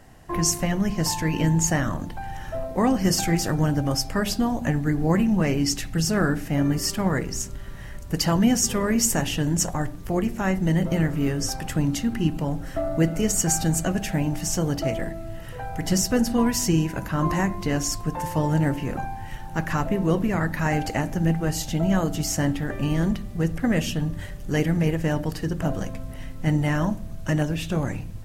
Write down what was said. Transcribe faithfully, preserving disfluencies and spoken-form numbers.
is Family History in Sound. Oral histories are one of the most personal and rewarding ways to preserve family stories. The Tell Me a Story sessions are forty-five minute interviews between two people with the assistance of a trained facilitator. Participants will receive a compact disc with the full interview. A copy will be archived at the Midwest Genealogy Center and, with permission, later made available to the public. And now, another story.